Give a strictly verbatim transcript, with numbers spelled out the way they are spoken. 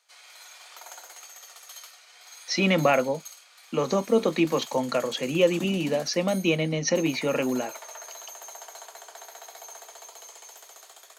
Sin embargo, los dos prototipos con carrocería dividida se mantienen en servicio regular.